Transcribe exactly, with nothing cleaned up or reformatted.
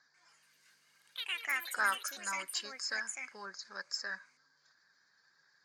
как научиться пользоваться